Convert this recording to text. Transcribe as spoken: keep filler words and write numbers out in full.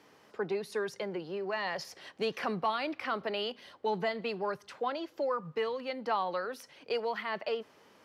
producers in the U S The combined company will then be worth twenty-four billion dollars. It will have a